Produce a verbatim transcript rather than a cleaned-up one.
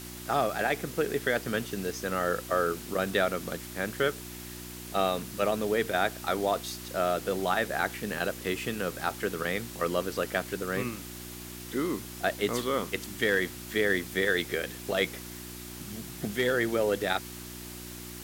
Oh, and I completely forgot to mention this in our, our rundown of my Japan trip. Um, but on the way back, I watched uh, the live-action adaptation of After the Rain, or Love is Like After the Rain. Mm. Ooh, uh, it's how's that? It's very, very, very good. Like, very well adapted.